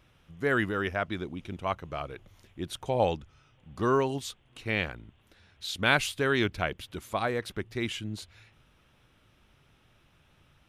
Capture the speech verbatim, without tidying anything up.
very, very happy that we can talk about it. It's called Girls Can. Smash stereotypes, defy expectations,